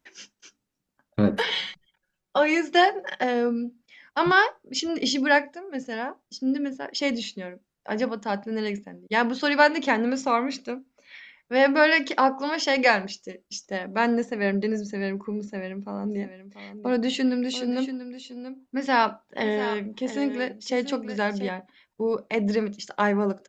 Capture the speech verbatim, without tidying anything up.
Evet. O yüzden em, ama şimdi işi bıraktım mesela. Şimdi mesela şey düşünüyorum. Acaba tatile nereye gitsem diye. Yani bu soruyu ben de kendime sormuştum. Ve böyle ki aklıma şey gelmişti. İşte ben ne severim? Deniz mi severim? Kum mu severim falan diye. Sonra düşündüm düşündüm. düşündüm düşündüm. Mesela, Mesela e, kesinlikle e, şey çok kesinlikle güzel bir şey yer. Bu Edremit işte Ayvalık